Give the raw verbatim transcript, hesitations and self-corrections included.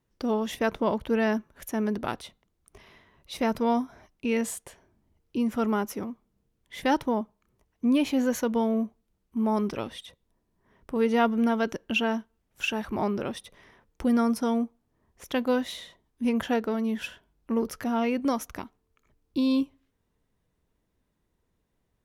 to światło, o które chcemy dbać. Światło jest informacją. Światło niesie ze sobą mądrość. Powiedziałabym nawet, że wszechmądrość, płynącą z czegoś większego niż ludzka jednostka. I